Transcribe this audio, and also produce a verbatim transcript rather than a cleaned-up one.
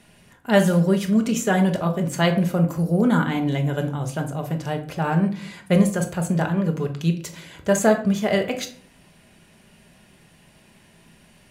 Also ruhig mutig sein und auch in Zeiten von Corona einen längeren Auslandsaufenthalt planen, wenn es das passende Angebot gibt. Das sagt Michael Eckstein.